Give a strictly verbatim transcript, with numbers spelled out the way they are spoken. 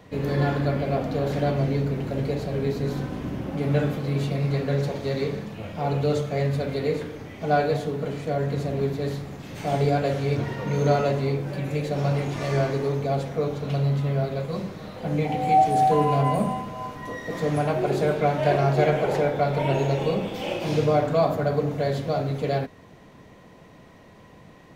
ఇరవై నాలుగు గంటల అత్యవసర మరియు critical care services, general physician, general surgery, ortho spine surgeries, అలాగే super speciality services, cardiology, neurology, కిడ్నీకి సంబంధించిన వ్యాధులు, గ్యాస్ట్రోకి సంబంధించిన వ్యాధులకు అన్నింటికీ చూస్తూ ఉన్నాము. సో మన పరిసర ప్రాంతాల ఆచార పరిసర ప్రాంత ప్రజలకు అందుబాటులో అఫోర్డబుల్ ప్రైస్లో అందించడానికి